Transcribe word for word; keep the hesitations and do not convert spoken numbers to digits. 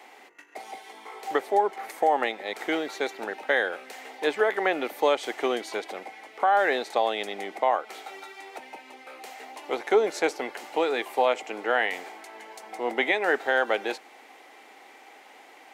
Before performing a cooling system repair, it is recommended to flush the cooling system prior to installing any new parts. With the cooling system completely flushed and drained, we will begin the repair by disconnecting